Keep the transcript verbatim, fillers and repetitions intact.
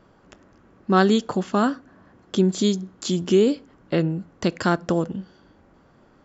Maili Kofta Kimchi Jjigae and Tekkadon